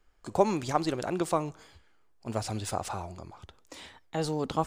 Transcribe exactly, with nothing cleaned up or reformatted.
gekommen? Wie haben Sie damit angefangen und was haben Sie für Erfahrungen gemacht? Also darauf